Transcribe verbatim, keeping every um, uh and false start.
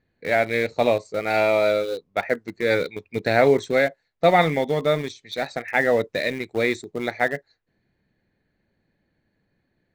يعني خلاص أنا باحب كده مت متهور شوية، طبعًا الموضوع ده مش مش أحسن حاجة والتأني كويس وكل حاجة.